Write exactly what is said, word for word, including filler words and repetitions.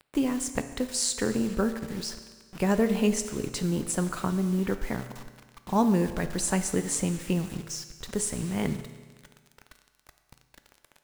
the aspect of sturdy burghers, gathered hastily to meet some common need or peril, all moved by precisely the same feelings, to the same end.